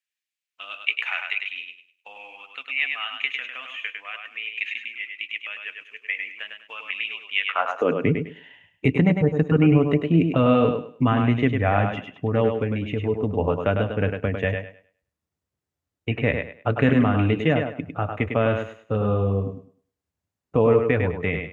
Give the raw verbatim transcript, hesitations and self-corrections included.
अ, एक खाते की। और तो मैं ये मान के चल रहा हूँ शुरुआत में किसी भी व्यक्ति के पास जब उसे पहली तनख्वाह मिली होती है खास तौर पे, इतने पैसे तो नहीं होते कि अ, मान लीजिए ब्याज थोड़ा ऊपर-नीचे हो तो बहुत ज़्यादा फ़र्क पड़ जाए। ठीक है? अगर मान लीजिए आपके आपके पास अ, सौ रुपए होते हैं